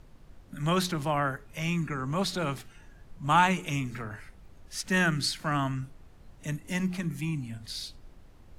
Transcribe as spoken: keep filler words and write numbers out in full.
Most of our anger, most of my anger stems from an inconvenience